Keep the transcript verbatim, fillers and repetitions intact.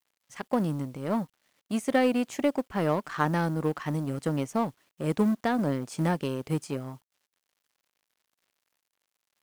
사건이 있는데요. 이스라엘이 출애굽하여 가나안으로 가는 여정에서 에돔 땅을 지나게 되지요.